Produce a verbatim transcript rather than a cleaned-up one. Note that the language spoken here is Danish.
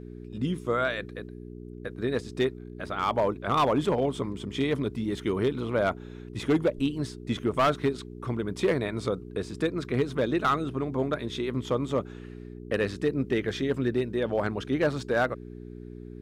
lige før, at, at, at den assistent, altså arbejder, han arbejder lige så hårdt som, som chefen, og de skal jo helst være, de skal jo ikke være ens, de skal jo faktisk helst komplementere hinanden, så assistenten skal helst være lidt anderledes på nogle punkter end chefen, sådan så, at assistenten dækker chefen lidt ind der, hvor han måske ikke er så stærk.